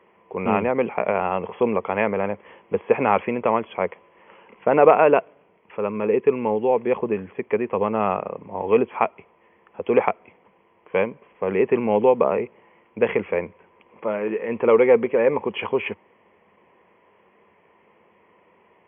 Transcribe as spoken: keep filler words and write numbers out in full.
كنا م. هنعمل هنخصم لك هنعمل هنعمل بس احنا عارفين انت ما عملتش حاجه. فانا بقى لا، فلما لقيت الموضوع بياخد السكه دي، طب انا ما هو غلط في حقي، هتقولي حقي فاهم؟ فلقيت الموضوع بقى ايه داخل في عند. فانت لو رجع بيك الايام ما كنتش هخش